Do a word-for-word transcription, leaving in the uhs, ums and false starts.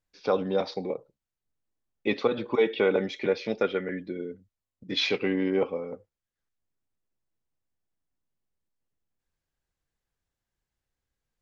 faire du bien à son doigt. Et toi, du coup, avec euh, la musculation, t'as jamais eu de déchirure euh,